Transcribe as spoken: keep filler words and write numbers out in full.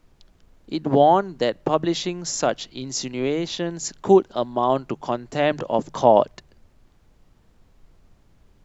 It warned that publishing such insinuations could amount to contempt of court